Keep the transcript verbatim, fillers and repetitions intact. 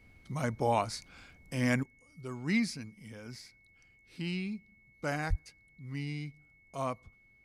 my boss. And the reason is he backed me up